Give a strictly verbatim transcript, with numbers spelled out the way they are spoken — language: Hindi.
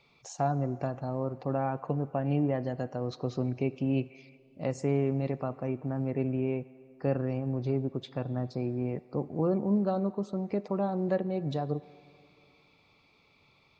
सा मिलता था और थोड़ा आँखों में पानी भी आ जाता था उसको सुन के कि ऐसे मेरे पापा इतना मेरे लिए कर रहे हैं, मुझे भी कुछ करना चाहिए। तो उन उन गानों को सुन के थोड़ा अंदर में एक जागरूक